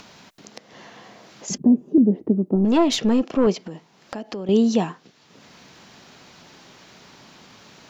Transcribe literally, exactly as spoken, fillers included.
Спасибо, что выполняешь мои просьбы, которые я